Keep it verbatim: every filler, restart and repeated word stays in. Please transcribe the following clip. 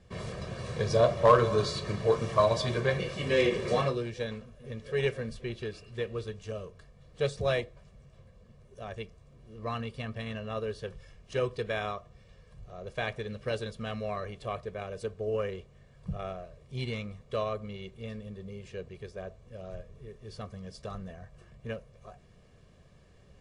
Is that part of this important policy debate? He made one allusion in three different speeches that was a joke. Just like I think the Romney campaign and others have joked about uh, the fact that in the president's memoir he talked about as a boy uh, eating dog meat in Indonesia because that uh, is something that's done there. You know,